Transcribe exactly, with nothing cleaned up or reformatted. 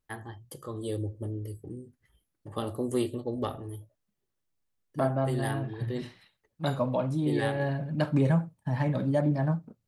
À, thôi, chứ còn giờ một mình thì cũng một phần là công việc nó cũng bận này. Bạn bạn đi à, làm đi, bạn có món đi gì làm à, đặc biệt không? Hay hay nói với gia đình ăn không?